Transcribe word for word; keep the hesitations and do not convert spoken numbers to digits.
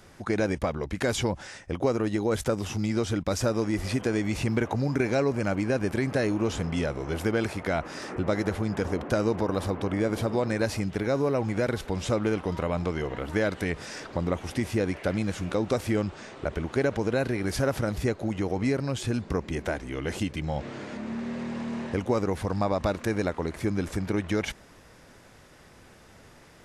que era de Pablo Picasso. El cuadro llegó a Estados Unidos el pasado diecisiete de diciembre como un regalo de Navidad de treinta euros enviado desde Bélgica. El paquete fue interceptado por las autoridades aduaneras y entregado a la unidad responsable del contrabando de obras de arte. Cuando la justicia dictamine su incautación, la peluquera podrá regresar a Francia, cuyo gobierno es el propietario legítimo. El cuadro formaba parte de la colección del Centro Georges